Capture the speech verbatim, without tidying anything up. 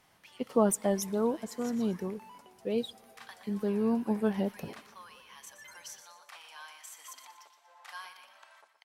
It was as though a tornado raged in the room overhead.